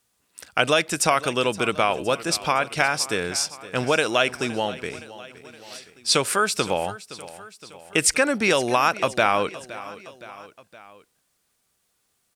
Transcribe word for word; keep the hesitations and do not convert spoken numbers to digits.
I'd like to talk a little bit about what this podcast is and what it likely won't be. So first of all, it's going to be a lot about